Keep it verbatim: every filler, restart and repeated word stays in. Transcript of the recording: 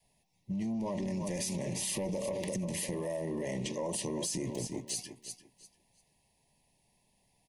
New model investments further up in the Ferrari range also received a boost.